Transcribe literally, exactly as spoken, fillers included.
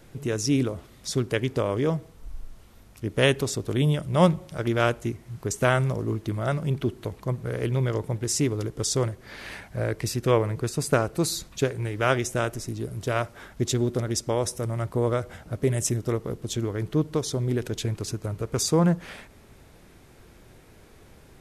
di asilo sul territorio, ripeto, sottolineo, non arrivati quest'anno o l'ultimo anno, in tutto, è il numero complessivo delle persone eh, che si trovano in questo status, cioè nei vari stati si è già ricevuto una risposta, non ancora, appena iniziata la procedura, in tutto sono milletrecentosettanta persone.